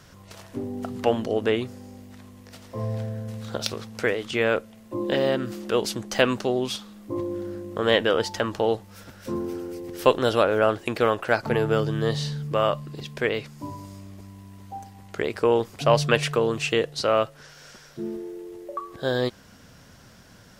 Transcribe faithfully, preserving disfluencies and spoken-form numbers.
A bumblebee. That looks pretty dope. Um, built some temples. My mate built this temple. Fuck knows what we were on. I think we were on crack when we were building this, but it's pretty, pretty cool. It's all symmetrical and shit. So, uh,